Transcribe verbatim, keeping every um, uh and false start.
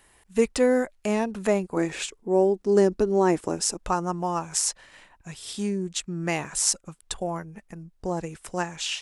Victor and Vanquished rolled limp and lifeless upon the moss, a huge mass of torn and bloody flesh.